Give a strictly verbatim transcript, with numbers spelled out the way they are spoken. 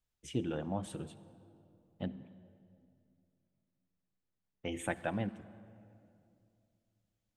decirlo, de monstruos. En- Exactamente.